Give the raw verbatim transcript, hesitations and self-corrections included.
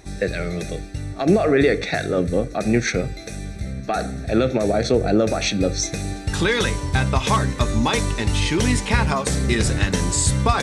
than admirable. I'm not really a cat lover, I'm neutral. But I love my wife, so I love what she loves. Clearly, at the heart of Mike and Shuli's cat house is an inspired